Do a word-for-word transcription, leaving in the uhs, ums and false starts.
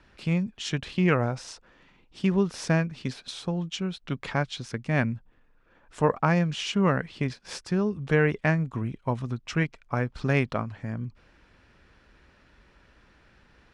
king should hear us, he will send his soldiers to catch us again, for I am sure he is still very angry over the trick I played on him."